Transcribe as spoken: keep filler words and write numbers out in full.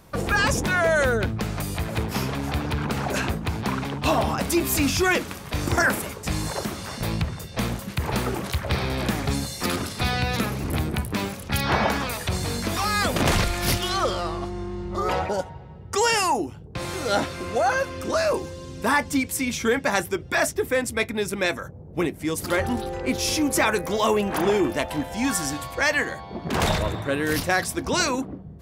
Faster! Oh, a deep sea shrimp! Perfect! Glue! Uh, what? Glue! That deep sea shrimp has the best defense mechanism ever. When it feels threatened, it shoots out a glowing glue that confuses its predator. While the predator attacks the glue,